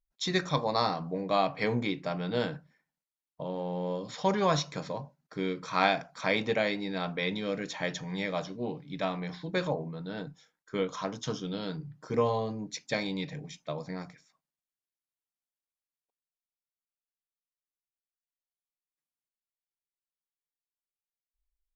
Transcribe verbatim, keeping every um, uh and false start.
취득하거나 뭔가 배운 게 있다면은 어, 서류화 시켜서 그 가, 가이드라인이나 매뉴얼을 잘 정리해가지고 이 다음에 후배가 오면은 그걸 가르쳐주는 그런 직장인이 되고 싶다고 생각했어.